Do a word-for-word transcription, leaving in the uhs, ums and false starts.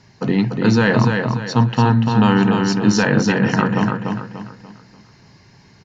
Isaiah, sometimes known as Isaiah the Inheritor.